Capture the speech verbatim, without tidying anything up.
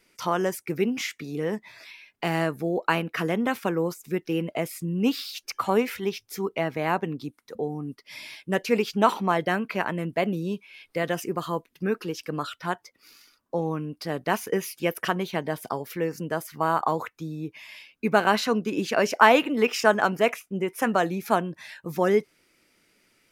tolles Gewinnspiel, äh, wo ein Kalender verlost wird, den es nicht käuflich zu erwerben gibt. Und natürlich nochmal danke an den Benny, der das überhaupt möglich gemacht hat. Und äh, das ist, jetzt kann ich ja das auflösen, das war auch die Überraschung, die ich euch eigentlich schon am sechsten Dezember liefern wollte.